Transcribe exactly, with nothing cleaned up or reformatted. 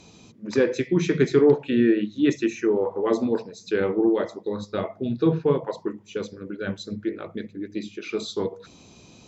взять текущие котировки, есть еще возможность вырвать около ста пунктов, поскольку сейчас мы наблюдаем эс энд пи на отметке две тысячи шестьсот.